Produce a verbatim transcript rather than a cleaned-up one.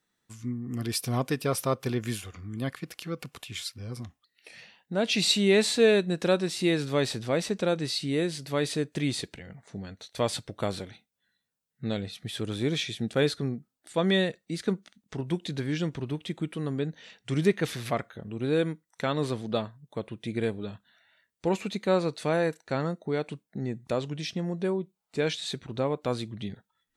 нали, стената и тя става телевизор. Някакви такива тъпоти ще се да я знам. Значи си и ес е, не трябва да е си и ес двайсет двайсет, трябва да е си и ес двайсет трийсет, примерно, в момента. Това са показали. Нали, смисъл, разбираш и това искам, това ми е, искам продукти, да виждам продукти, които на мен, дори да е кафеварка, дори да е кана за вода, която ти грее вода. Просто ти казва, това е кана, която ни е тази годишния модел и тя ще се продава тази година.